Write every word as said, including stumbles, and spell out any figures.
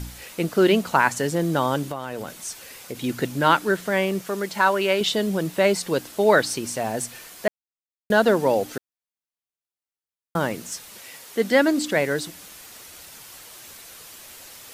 including classes in nonviolence. If you could not refrain from retaliation when faced with force, he says, that's another role for minds. The demonstrators